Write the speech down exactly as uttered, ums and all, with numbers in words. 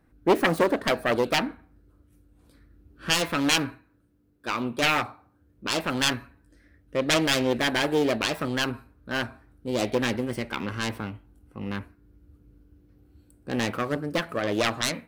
Viết phân số thích hợp vào chỗ chấm. hai phần năm cộng cho bảy phần năm. Thì bên này người ta đã ghi là bảy phần năm. À, như vậy chỗ này chúng ta sẽ cộng là hai phần phần năm. Cái này có cái tính chất gọi là giao khoán.